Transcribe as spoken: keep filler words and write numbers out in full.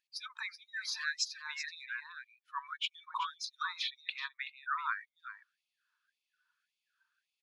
Something presents to be an end from which new consolation can be derived.